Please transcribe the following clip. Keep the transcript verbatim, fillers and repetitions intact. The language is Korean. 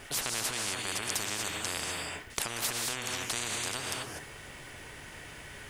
산에서 예배를 드리는데 당신들 무대에는